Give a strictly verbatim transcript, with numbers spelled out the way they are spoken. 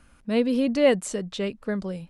"Maybe he did," said Jake grimly.